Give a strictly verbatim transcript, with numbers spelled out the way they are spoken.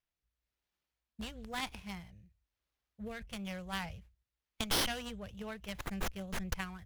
You let him work in your life and show you what your gifts and skills and talents